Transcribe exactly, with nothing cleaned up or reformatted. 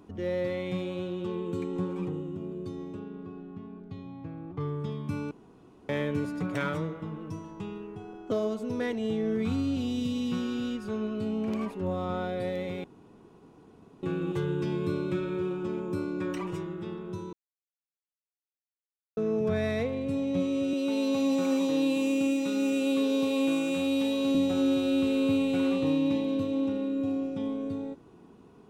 today. Hands to count those many reasons why.